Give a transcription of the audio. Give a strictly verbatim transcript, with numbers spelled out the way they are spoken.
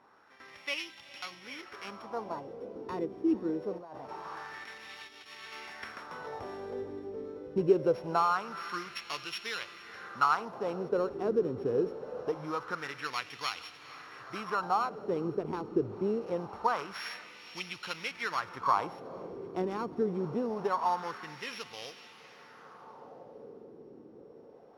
Faith, a leap into the light, out of Hebrews eleven. He gives us nine fruits of the Spirit. Nine things that are evidences that you have committed your life to Christ. These are not things that have to be in place when you commit your life to Christ, and after you do, they're almost invisible